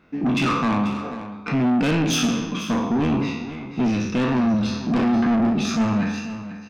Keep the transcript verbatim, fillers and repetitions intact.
утихала. Комендантша успокоилась и заставила нас друг друга рисовать.